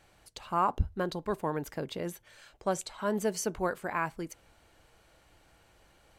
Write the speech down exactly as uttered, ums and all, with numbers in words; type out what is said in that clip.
top mental performance coaches, plus tons of support for athletes.